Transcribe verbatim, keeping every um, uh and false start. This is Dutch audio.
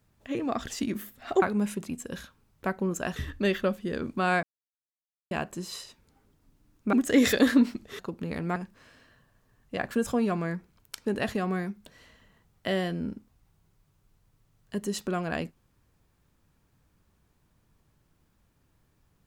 helemaal agressief. Ik maak me verdrietig. Daar komt het eigenlijk. Nee, grapje. Maar ja, het is... Maar ik moet tegen. Ik kom neer. Maar ja, ik vind het gewoon jammer. Ik vind het echt jammer. En het is belangrijk.